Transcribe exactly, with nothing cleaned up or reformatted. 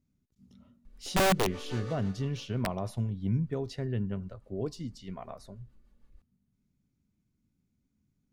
新北市万金石马拉松银标签认证的国际级马拉松。